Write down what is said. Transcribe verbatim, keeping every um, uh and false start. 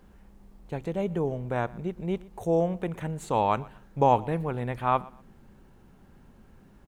อยากจะได้โด่งแบบนิดๆโค้งเป็นคันศรบอกได้หมดเลยนะครับ